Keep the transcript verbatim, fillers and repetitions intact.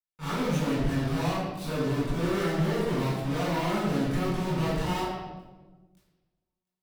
I'm joined Bangkok, says the clear and